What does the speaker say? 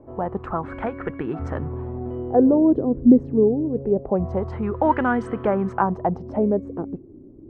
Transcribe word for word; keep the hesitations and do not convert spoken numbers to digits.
where the twelfth cake would be eaten. A Lord of Misrule would be appointed, who organised the games and entertainments at the